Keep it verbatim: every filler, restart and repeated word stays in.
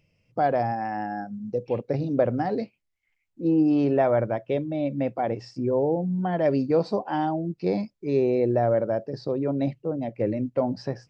para deportes invernales y la verdad que me, me pareció maravilloso, aunque eh, la verdad te soy honesto, en aquel entonces